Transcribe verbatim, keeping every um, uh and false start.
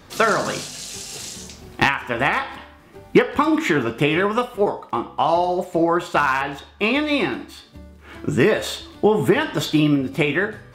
thoroughly. After that, you puncture the tater with a fork on all four sides and ends. This will vent the steam in the tater